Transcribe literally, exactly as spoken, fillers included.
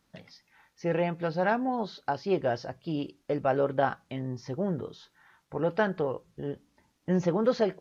Si reemplazáramos a ciegas aquí, el valor da en segundos. Por lo tanto, en segundos el